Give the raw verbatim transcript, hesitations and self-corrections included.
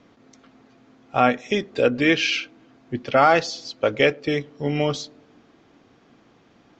I eat a dish with rice, spaghetti, hummus.